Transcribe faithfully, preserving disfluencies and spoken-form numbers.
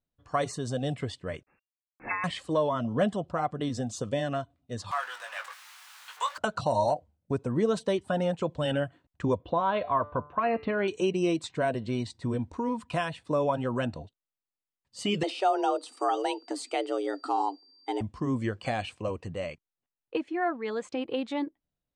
prices and interest rates. Cash flow on rental properties in Savannah is harder than ever. Book a call with the Real Estate Financial Planner to apply our proprietary eighty-eight strategies to improve cash flow on your rentals. See the show notes for a link to schedule your call and improve your cash flow today. If you're a real estate agent,